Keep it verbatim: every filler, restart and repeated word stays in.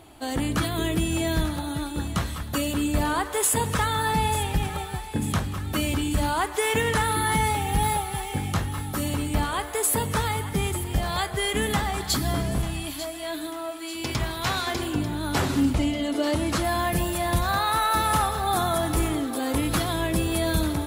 पर जानिया तेरी याद सताए, तेरी याद रुलाए, तेरी याद सताए, तेरी याद रुलाए, छाई है यहाँ वीरानिया। दिल भर जानिया